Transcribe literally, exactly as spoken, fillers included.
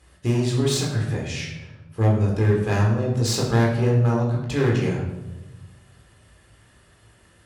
These were suckerfish from the third family of the Sabrachian Malacopterygia.